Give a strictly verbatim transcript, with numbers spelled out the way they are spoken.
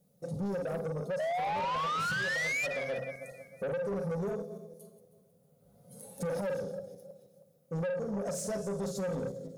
كبير عند المتوسط ولكن اليوم تحاول إلى كل مؤسسات الدستورية